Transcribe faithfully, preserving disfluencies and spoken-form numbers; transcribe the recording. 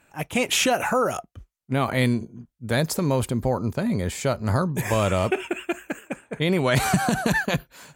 I can't shut her up. No, and that's the most important thing is shutting her butt up. Anyway,